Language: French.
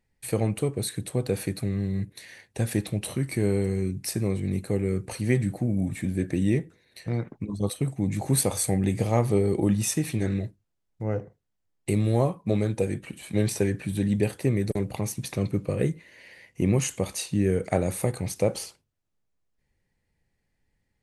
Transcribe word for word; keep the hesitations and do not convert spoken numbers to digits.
différent de toi parce que toi, t'as fait ton, t'as fait ton truc, euh, tu sais, dans une école euh, privée, du coup, où tu devais payer, Mm. dans un truc où, du coup, ça ressemblait grave euh, au lycée, finalement. Ouais. Et moi, bon, même t'avais plus, même si t'avais plus de liberté, mais dans le principe, c'était un peu pareil. Et moi, je suis parti euh, à la fac en STAPS.